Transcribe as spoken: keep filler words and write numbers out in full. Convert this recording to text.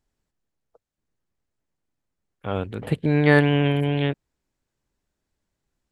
Ờ, tôi thích ừm,